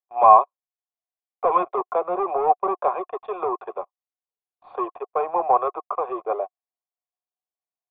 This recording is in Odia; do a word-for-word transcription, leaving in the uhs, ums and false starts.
ମା, ତମେ ଦୋକାନରେ ମୋ ଉପରେ କାହିଁକି ଚିଲ୍ଲଉଥିଲ? ସେଇଥିପାଇଁ ମୋ ମନ ଦୁଃଖ ହେଇଗଲା।